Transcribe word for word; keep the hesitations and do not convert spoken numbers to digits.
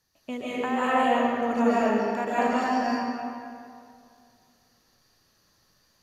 El área moral cargada